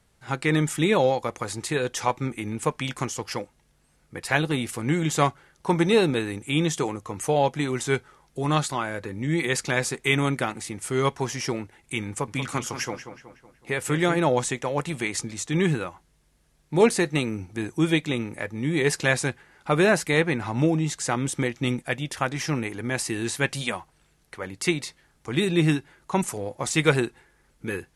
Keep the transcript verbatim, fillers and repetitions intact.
har gennem flere år repræsenteret toppen inden for bilkonstruktion. Med talrige fornyelser, kombineret med en enestående komfortoplevelse, understreger den nye S-klasse endnu engang sin førerposition inden for bilkonstruktion. Her følger en oversigt over de væsentligste nyheder. Målsætningen ved udviklingen af den nye S-klasse har været at skabe en harmonisk sammensmeltning af de traditionelle Mercedes-værdier: kvalitet, pålidelighed, komfort og sikkerhed, med